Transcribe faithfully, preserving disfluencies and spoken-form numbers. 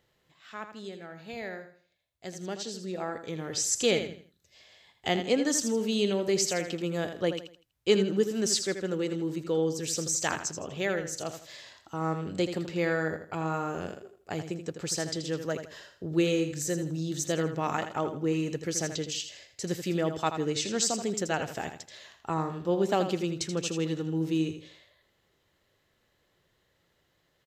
happy in our hair as much as we are in our skin. And in this movie, you know, they start giving a, like, in within the script and the way the movie goes, there's some stats about hair and stuff. Um, they compare, uh, I think, the percentage of, like, wigs and weaves that are bought outweigh the percentage to the female population or something to that effect. Um, but without giving too much away to the movie,